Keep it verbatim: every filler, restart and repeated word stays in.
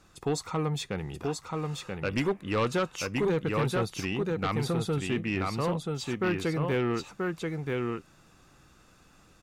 스포츠 칼럼 시간입니다. 스포츠 칼럼 시간입니다. 미국 여자 축구 대표팀 선수들이 남성 선수에 비해서 차별적인 대우를 차별적인 대우를